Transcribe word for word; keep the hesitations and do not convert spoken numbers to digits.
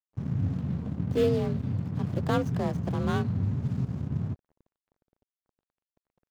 Кения, африканская страна.